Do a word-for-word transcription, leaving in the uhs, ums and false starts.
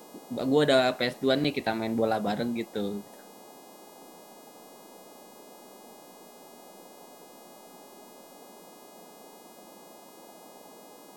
gue ada P S dua nih, kita main bola bareng gitu.